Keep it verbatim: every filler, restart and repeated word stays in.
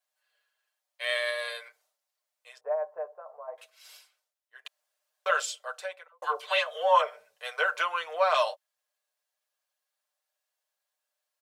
And his dad said something like, your brothers are taking over Plant One, and they're doing well.